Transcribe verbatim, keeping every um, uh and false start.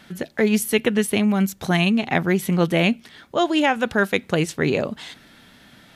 Are you sick of the same ones playing every single day? Well, we have the perfect place for you.